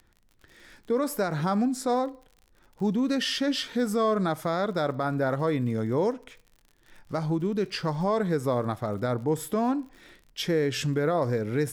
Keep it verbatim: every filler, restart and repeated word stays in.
درست در همون سال حدود شش هزار نفر در بندرهای نیویورک و حدود چهار هزار نفر در بوستون چشم به راه